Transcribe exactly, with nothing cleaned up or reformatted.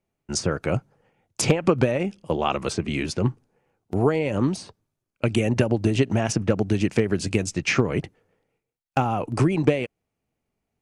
circa. Tampa Bay, a lot of us have used them. Rams, again, double-digit, massive double-digit favorites against Detroit. Uh, Green Bay,